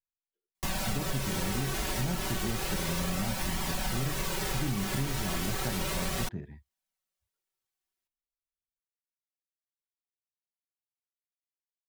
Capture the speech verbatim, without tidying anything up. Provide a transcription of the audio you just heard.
Dopo Gregorio, grazie di essere nominato imperatore, venne preso alla salita al potere.